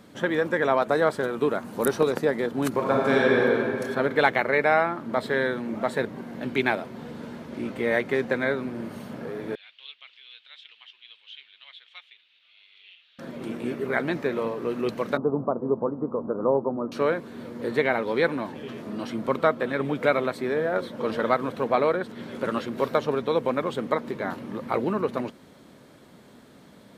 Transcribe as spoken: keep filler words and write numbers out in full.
Es evidente que la batalla va a ser dura, por eso decía que es muy importante saber que la carrera va a ser, va a ser empinada y que hay que tener eh, a todo el partido detrás y lo más unido posible. No va a ser fácil. Y, y, y realmente lo, lo, lo importante de un partido político, desde luego como el P S O E, es llegar al gobierno. Nos importa tener muy claras las ideas, conservar nuestros valores, pero nos importa sobre todo ponerlos en práctica. Algunos lo estamos